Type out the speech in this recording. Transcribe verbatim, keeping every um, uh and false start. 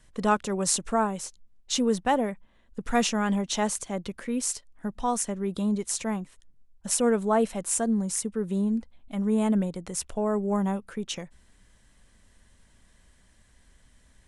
The doctor was surprised. She was better. The pressure on her chest had decreased, her pulse had regained its strength. A sort of life had suddenly supervened and reanimated this poor, worn-out creature.